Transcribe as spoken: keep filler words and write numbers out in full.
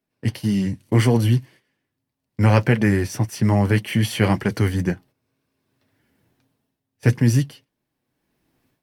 et qui, aujourd'hui, me rappelle des sentiments vécus sur un plateau vide. Cette musique,